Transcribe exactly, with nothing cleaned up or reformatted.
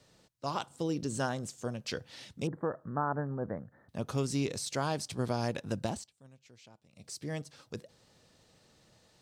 thoughtfully designed furniture made for modern living. Now, Cozy strives to provide the best furniture shopping experience with